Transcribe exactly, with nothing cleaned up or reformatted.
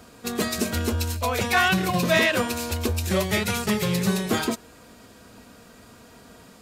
Oigan, rumberos, lo que dice mi rumba.